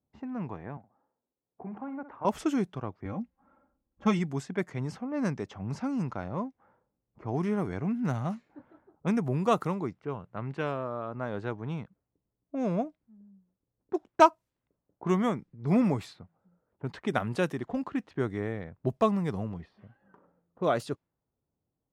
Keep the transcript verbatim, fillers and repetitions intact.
씻는 거예요. 곰팡이가 다 없어져 있더라고요. 저 이 모습에 괜히 설레는데 정상인가요? 겨울이라 외롭나? 근데 뭔가 그런 거 있죠. 남자나 여자분이 어? 뚝딱? 그러면 너무 멋있어. 특히 남자들이 콘크리트 벽에 못 박는 게 너무 멋있어요. 그거 아시죠?